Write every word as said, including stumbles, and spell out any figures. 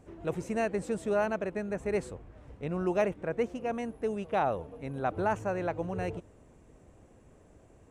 La Oficina de Atención Ciudadana pretende hacer eso, en un lugar estratégicamente ubicado, en la plaza de la comuna de Quintero.